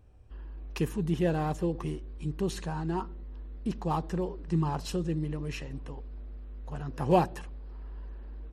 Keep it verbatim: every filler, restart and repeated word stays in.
che fu dichiarato qui in Toscana il quattro di marzo del millenovecentoquarantaquattro.